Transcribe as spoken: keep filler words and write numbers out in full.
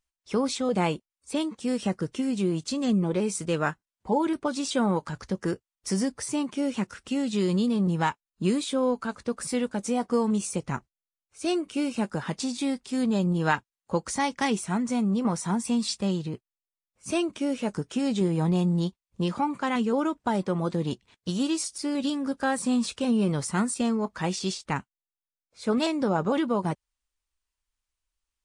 表彰台、せんきゅうひゃくきゅうじゅういちねんのレースでは、ポールポジションを獲得、続くせんきゅうひゃくきゅうじゅうにねんには、優勝を獲得する活躍を見せた。せんきゅうひゃくはちじゅうきゅうねんには、国際回さんぜんにも参戦している。せんきゅうひゃくきゅうじゅうよねんに、日本からヨーロッパへと戻り、イギリスツーリングカー選手権への参戦を開始した。初年度はボルボが